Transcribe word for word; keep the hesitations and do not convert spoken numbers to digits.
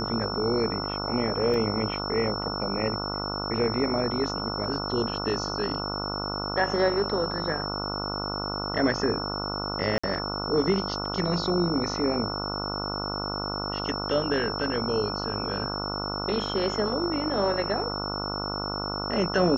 Vingadores, Homem-Aranha, Homem de Ferro, Capitão América. Eu já vi a maioria, assim, quase todos desses aí. Ah, você já viu todos, já? É, mas você... É, eu vi que, que lançou um esse ano. Acho que Thunder, Thunderbolt, se não me engano. Ixi, esse eu não vi, não. É legal? É, então,